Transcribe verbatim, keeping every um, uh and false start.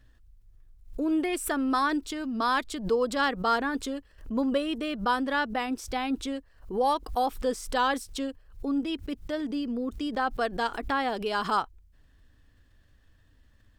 उं'दे सम्मान च मार्च दो ज्हार बारां च मुंबई दे बांद्रा बैंडस्टैंड च वाक आफ द स्टार्स च उं'दी पित्तल दी मूरती दा पर्दा हटाया गेआ हा।